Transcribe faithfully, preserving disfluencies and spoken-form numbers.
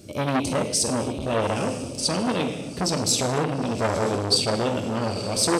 any text and we play it out. So I'm going to, because I'm Australian, I'm going to go over to Australia and uh, Russell